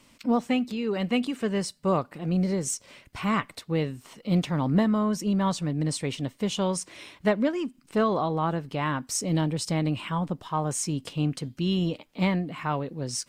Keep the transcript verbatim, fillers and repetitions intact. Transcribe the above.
Well, thank you. And thank you for this book. I mean, it is packed with internal memos, emails from administration officials that really fill a lot of gaps in understanding how the policy came to be and how it was